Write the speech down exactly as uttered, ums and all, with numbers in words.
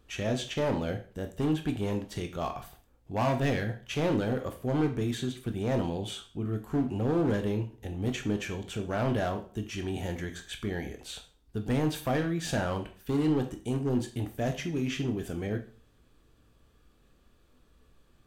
Chaz Chandler, that things began to take off. While there, Chandler, a former bassist for the Animals, would recruit Noel Redding and Mitch Mitchell to round out the Jimi Hendrix Experience. The band's fiery sound fit in with England's infatuation with American